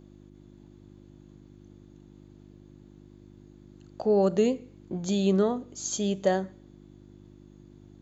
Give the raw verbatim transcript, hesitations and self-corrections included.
коды дино сита